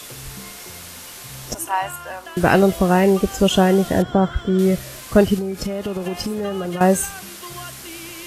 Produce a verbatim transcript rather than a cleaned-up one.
Das heißt, ähm bei anderen Vereinen gibt es wahrscheinlich einfach die Kontinuität oder Routine. Man weiß,